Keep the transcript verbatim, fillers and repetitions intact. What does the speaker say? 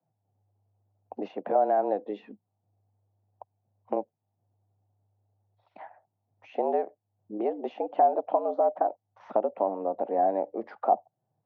D C P önemli. D C P. Şimdi bir dişin kendi tonu zaten sarı tonundadır. Yani üç kat